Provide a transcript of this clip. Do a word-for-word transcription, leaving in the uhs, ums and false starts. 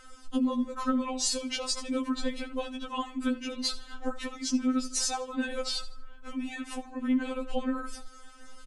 Among the criminals so justly overtaken by the divine vengeance, Hercules noticed Salmoneus, whom he had formerly met upon earth.